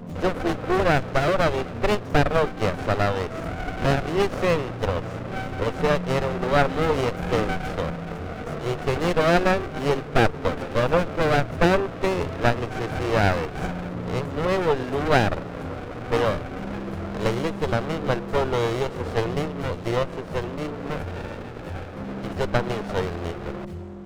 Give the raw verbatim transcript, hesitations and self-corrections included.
Yo fui cura hasta ahora de tres parroquias a la vez, más diez centros, o sea que era un lugar muy extenso. Ingeniero Alan y el Pato, conozco bastante las necesidades. Es nuevo el lugar, pero la iglesia es la misma, el pueblo de Dios es el mismo, Dios es el mismo, y yo también soy el mismo.